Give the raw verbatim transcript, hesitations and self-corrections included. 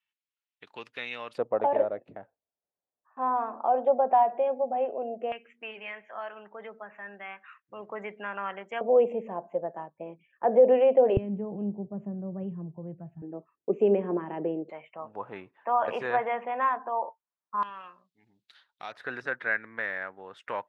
ये खुद कहीं और से पढ़ के आ रखे हैं। हाँ, और जो बताते हैं वो भाई उनके एक्सपीरियंस और उनको जो पसंद है, उनको जितना नॉलेज है वो इस हिसाब से बताते हैं। अब ज़रूरी थोड़ी है जो उनको पसंद हो वही हमको भी पसंद हो, उसी में हमारा भी इंटरेस्ट हो। वही तो इस ऐसे वजह से ना तो हाँ। आजकल जैसे ट्रेंड में है वो स्टॉक